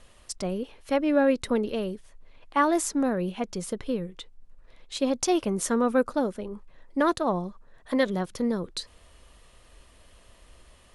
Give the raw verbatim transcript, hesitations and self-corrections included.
Day, February twenty-eighth, Alice Murray had disappeared. She had taken some of her clothing, not all, and had left a note.